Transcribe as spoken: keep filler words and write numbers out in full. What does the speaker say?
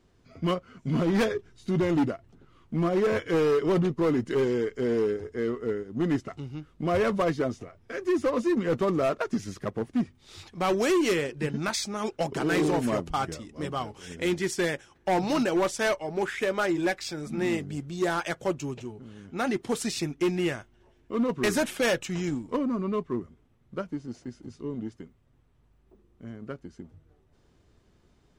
My my student leader. My uh, what do you call it? Uh, uh, uh, uh, minister. Mm-hmm. My vice chancellor. It is also me. I told that that is his cup of tea. But when you the national organizer oh, of your party, maybe and it is a Omone was say Omo Shema elections ne Bibia Eko Jojo. Now the position in here. Oh no problem. Is it fair to you? Oh no no no problem. That is his, his, his own listing, and that is it.